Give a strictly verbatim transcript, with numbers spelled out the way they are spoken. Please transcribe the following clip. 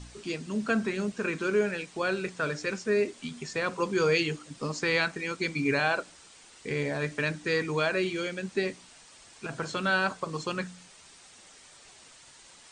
porque nunca han tenido un territorio en el cual establecerse y que sea propio de ellos. Entonces han tenido que emigrar eh, a diferentes lugares y obviamente las personas cuando son